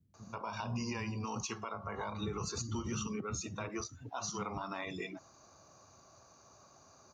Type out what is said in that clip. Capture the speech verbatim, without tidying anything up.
Trabaja día y noche para pagarle los estudios universitarios a su hermana Elena.